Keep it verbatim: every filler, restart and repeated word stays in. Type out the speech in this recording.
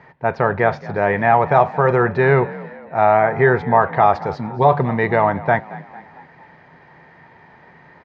That's our guest today. And now, without further ado, uh, here's Mark Costes. And welcome, amigo, and thank